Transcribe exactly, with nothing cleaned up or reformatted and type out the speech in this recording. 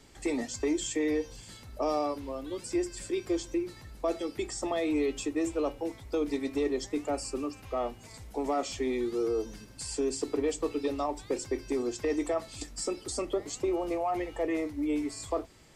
tine, știi? Și uh, nu-ți este frică, știi? Poate un pic să mai cedezi de la punctul tău de vedere, știi, ca să, nu știu, ca cumva și uh, să, să privești totul din altă perspectivă, știi? Adică sunt, sunt știi, unii oameni care ei sunt foarte